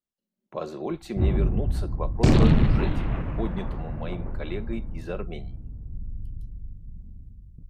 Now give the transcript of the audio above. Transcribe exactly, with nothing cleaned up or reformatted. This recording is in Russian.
Позвольте мне вернуться к вопросу о бюджете, поднятому моим коллегой из Армении.